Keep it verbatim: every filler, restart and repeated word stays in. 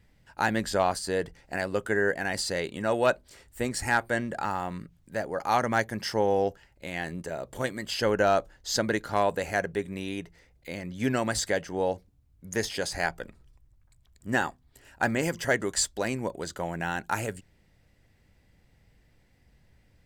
I'm exhausted, and I look at her and I say, you know what? Things happened um, that were out of my control, and uh, appointments showed up. Somebody called. They had a big need, and you know my schedule. This just happened. Now, I may have tried to explain what was going on. I have